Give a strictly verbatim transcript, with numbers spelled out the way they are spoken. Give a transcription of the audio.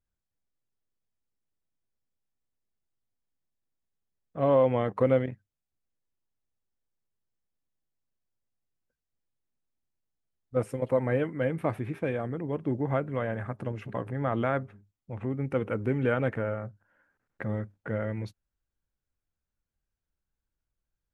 اه مع كونامي. بس ما طب ما ين- ما ينفع في فيفا يعملوا برضو وجوه عدل يعني، حتى لو مش متعاقدين مع اللاعب. المفروض انت بتقدم لي انا ك ك كمست...